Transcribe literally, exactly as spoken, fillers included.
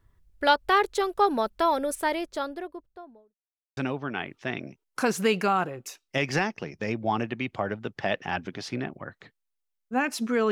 ପ୍ଲତାର୍ଚଙ୍କ ମତ ଅନୁସାରେ Chandragupta Maurya an overnight thing because they got it. Exactly. They wanted to be part of the pet advocacy network. That's brilliant.